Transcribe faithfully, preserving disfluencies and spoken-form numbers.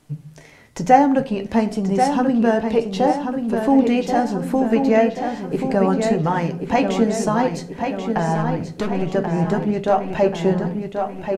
Today I'm looking at painting Today this hummingbird picture. Hummingbird For full picture, details and full video, if you go onto my Patreon site, um, w w w dot patreon dot com